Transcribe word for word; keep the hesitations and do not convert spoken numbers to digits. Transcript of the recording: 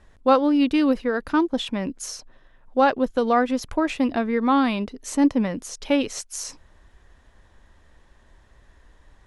What will you do with your accomplishments? What with the largest portion of your mind, sentiments, tastes?